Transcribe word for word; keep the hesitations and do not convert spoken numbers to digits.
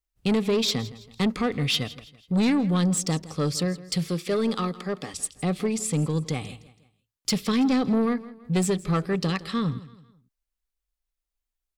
innovation, and partnership, we're one step closer to fulfilling our purpose every single day. To find out more, visit Parker dot com.